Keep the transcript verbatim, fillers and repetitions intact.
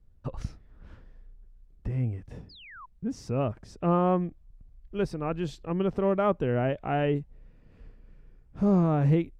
Dang it. This sucks. Um, listen, I'll just, I'm going to throw it out there. I, I, oh, I hate,